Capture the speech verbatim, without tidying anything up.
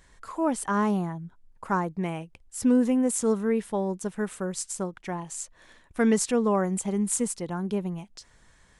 "Course I am," cried Meg, smoothing the silvery folds of her first silk dress, for Mister Lawrence had insisted on giving it.